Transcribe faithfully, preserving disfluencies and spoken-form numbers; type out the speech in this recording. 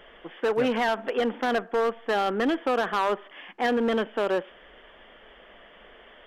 that we have in front of both the Minnesota House and the Minnesota